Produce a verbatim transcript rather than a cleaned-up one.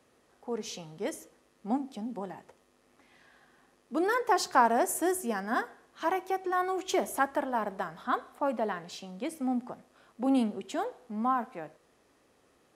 ko'rishingiz mumkin bo'ladi. Bundan tashqari siz yana harakatlanuvchi satrlardan ham foydalanishingiz mumkin. Buning uchun marker